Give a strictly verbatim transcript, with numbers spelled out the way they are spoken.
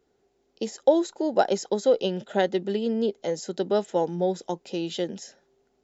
it's old school but it's also incredibly neat and suitable for most occasions